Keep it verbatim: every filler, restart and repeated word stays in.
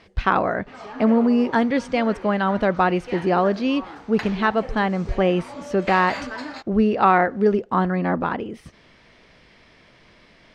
power. And when we understand what's going on with our body's physiology, we can have a plan in place so that we are really honoring our bodies.